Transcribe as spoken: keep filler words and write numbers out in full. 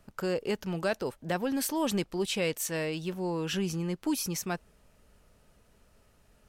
к этому готов. Довольно сложный получается его жизненный путь, несмотря